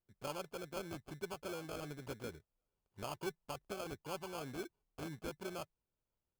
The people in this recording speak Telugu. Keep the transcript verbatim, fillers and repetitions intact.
ప్రవర్తనతో నీ చుట్టుపక్కల ఉండాలనుకుంటట్లేదు. నాకు పట్టడానికి కోపంగా ఉంది. ఇంకెప్పుడు నా